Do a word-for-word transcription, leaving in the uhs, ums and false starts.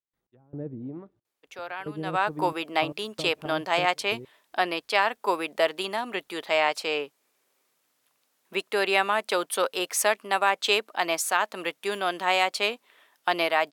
ચોરાણું નવા Covid nineteen ચેપ નોંધાયા છે અને ચાર કોવિડ દર્દીના મૃત્યુ થયા છે. વિક્ટોરિયામાં ચૌદસો એકસઠ નવા ચેપ અને સાત મૃત્યુ નોંધાયા છે અને રાજ્ય